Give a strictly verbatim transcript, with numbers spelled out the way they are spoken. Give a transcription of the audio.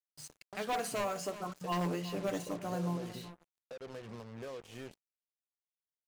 Agora só, só telemóveis, agora é só telemóveis. Era mesmo melhor, giro.